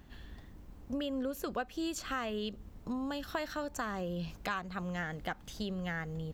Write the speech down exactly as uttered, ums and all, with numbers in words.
มินรู้สึกว่าพี่ชัยไม่ค่อยเข้าใจการทำงานกับทีมงานนี้